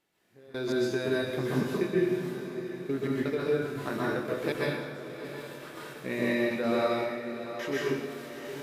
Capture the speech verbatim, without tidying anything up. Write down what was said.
Has been completed together on our pet and uh,